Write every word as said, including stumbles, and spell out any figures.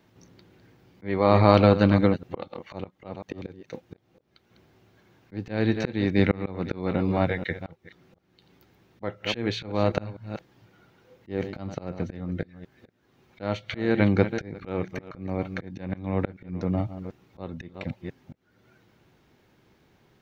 വിവാഹാലോചനകൾ ഫലപ്രാപ്തിയിലെത്തും. വിചാരിച്ച രീതിയിലുള്ള വധൂവരന്മാരെ കിട്ടാം. ഭക്ഷ്യവിഷബാധ ഏൽക്കാൻ സാധ്യതയുണ്ട്. രാഷ്ട്രീയ രംഗത്ത് പ്രവർത്തിക്കുന്നവർക്ക് ജനങ്ങളുടെ പിന്തുണ വർദ്ധിക്കും.